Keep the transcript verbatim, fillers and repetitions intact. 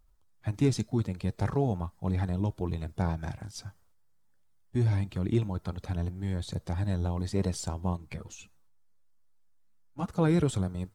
Hän tiesi kuitenkin, että Rooma oli hänen lopullinen päämääränsä. Pyhä Henki oli ilmoittanut hänelle myös, että hänellä olisi edessään vankeus. Matkalla Jerusalemiin